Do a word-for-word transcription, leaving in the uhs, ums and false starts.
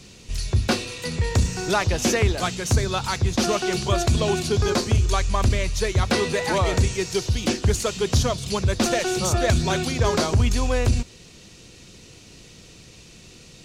Like a sailor, like a sailor, I get drunk and bust flows to the beat. Like my man Jay, I feel the what? agony of defeat. Cause sucker chumps wanna test and huh. step like we don't know. We doing